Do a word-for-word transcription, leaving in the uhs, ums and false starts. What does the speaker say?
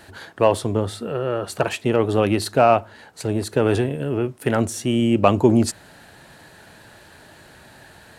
dvacet osm byl strašný rok z hlediska, z hlediska veřej, financí, bankovnictví.